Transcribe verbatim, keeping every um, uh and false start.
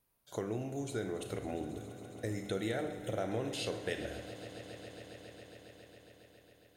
Columbus de nuestro mundo. Editorial Ramón Sopena.